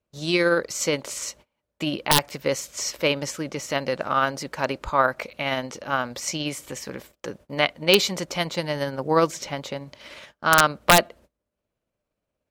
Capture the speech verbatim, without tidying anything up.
year since the activists famously descended on Zuccotti Park and um, seized the sort of the na- nation's attention and then the world's attention. Um, but